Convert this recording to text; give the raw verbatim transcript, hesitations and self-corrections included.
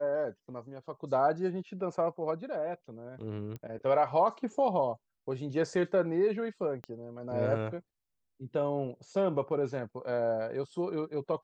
É, tipo, na minha faculdade a gente dançava forró direto, né? Uhum. É, então era rock e forró. Hoje em dia é sertanejo e funk, né? Mas na uhum. época... Então, samba, por exemplo, é, eu, sou, eu, eu toco